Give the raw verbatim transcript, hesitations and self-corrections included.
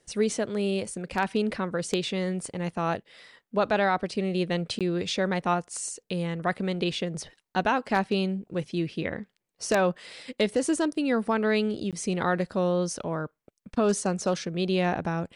recently, some caffeine conversations, and I thought, what better opportunity than to share my thoughts and recommendations about caffeine with you here. So if this is something you're wondering, you've seen articles or posts on social media about